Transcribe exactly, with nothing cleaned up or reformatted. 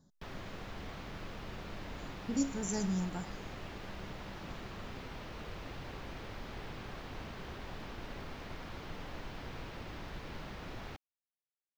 Битва за небо.